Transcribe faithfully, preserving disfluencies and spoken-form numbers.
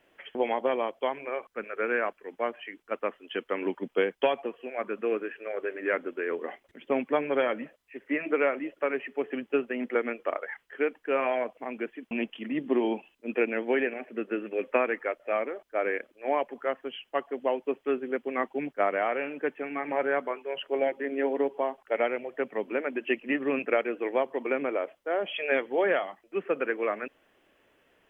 Vom avea la toamnă P N R R aprobat și gata să începem lucru pe toată suma de douăzeci și nouă de miliarde de euro. Este un plan realist și fiind realist are și posibilități de implementare. Cred că am găsit un echilibru între nevoile noastre de dezvoltare ca țară, care nu a apucat să-și facă autostrăzile până acum, care are încă cel mai mare abandon școlar din Europa, care are multe probleme, deci echilibru între a rezolva problemele astea și nevoia dusă de regulament.